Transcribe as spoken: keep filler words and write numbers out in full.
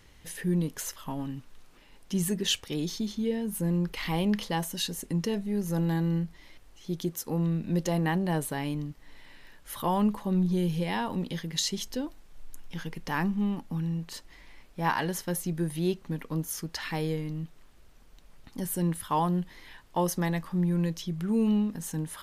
Phönixfrauen. Diese Gespräche hier sind kein klassisches Interview, sondern hier geht es um Miteinandersein. Frauen kommen hierher, um ihre Geschichte, ihre Gedanken und ja, alles, was sie bewegt, mit uns zu teilen. Es sind Frauen aus meiner Community Bloom, es sind